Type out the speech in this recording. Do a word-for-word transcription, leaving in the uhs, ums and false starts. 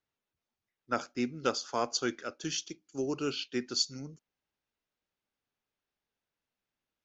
Nachdem das Fahrzeug ertüchtigt wurde, steht es nun